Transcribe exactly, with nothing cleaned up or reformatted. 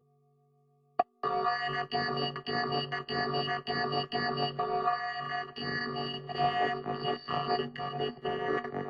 Gummy, gummy, gummy, gummy,